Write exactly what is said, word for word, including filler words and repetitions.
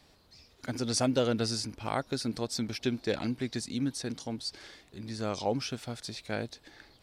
Ganz interessant darin, dass es ein Park ist und trotzdem bestimmt der Anblick des E-Mail-Zentrums in dieser Raumschiffhaftigkeit